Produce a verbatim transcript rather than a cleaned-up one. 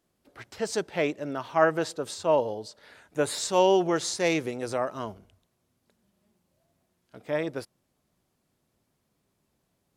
participate in the harvest of souls, the soul we're saving is our own. Okay? The